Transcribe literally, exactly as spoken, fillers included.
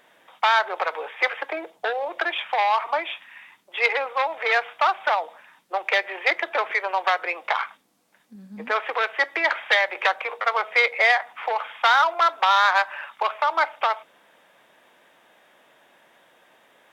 pago para você, você tem outras formas de resolver a situação. Não quer dizer que o teu filho não vai brincar. Uhum. Então, se você percebe que aquilo para você é forçar uma barra, forçar uma situação